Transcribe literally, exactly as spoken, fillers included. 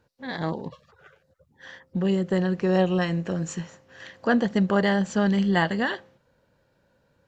Ah, uh, voy a tener que verla entonces. ¿Cuántas temporadas son? ¿Es larga?